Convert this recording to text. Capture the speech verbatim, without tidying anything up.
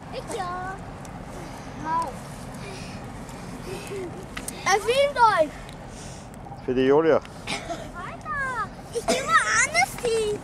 Ich ja. Mau. Er filmt euch. Für die Julia. Weiter. Ich gebe Annecy.